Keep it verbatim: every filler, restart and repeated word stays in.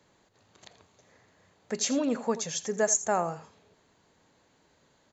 почему не хочешь ты достала